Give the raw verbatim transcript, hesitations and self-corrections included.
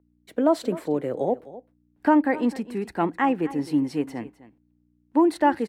Belastingvoordeel op. Kankerinstituut kan eiwitten zien zitten. Woensdag is